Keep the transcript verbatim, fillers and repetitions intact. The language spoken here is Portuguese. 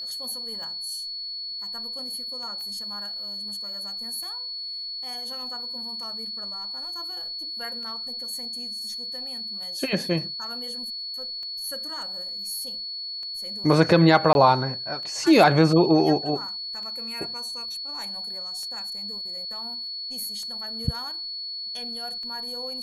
responsabilidades. Pá, estava com dificuldades em chamar os meus colegas à atenção, uh, já não estava com vontade de ir para lá, pá, não estava tipo burnout naquele sentido de esgotamento, mas sim, sim. estava mesmo saturada, isso sim, sem dúvida. Mas a caminhar para lá, né? Sim, ah, às vezes o... o, o... Estava a caminhar a passos largos para lá e não queria lá chegar, sem dúvida. Então disse, isto não vai melhorar, é melhor tomar eu a